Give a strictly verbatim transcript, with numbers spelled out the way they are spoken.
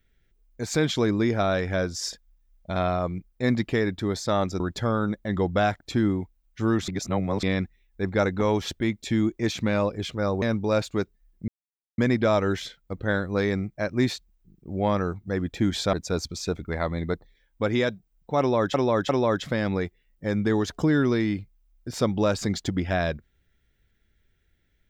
essentially Lehi has um, indicated to his sons to return and go back to Jerusalem. No one again. They've got to go speak to Ishmael. Ishmael was blessed with many daughters, apparently, and at least one or maybe two sons. It says specifically how many, but but he had quite a large, quite a large, quite a large family, and there was clearly some blessings to be had.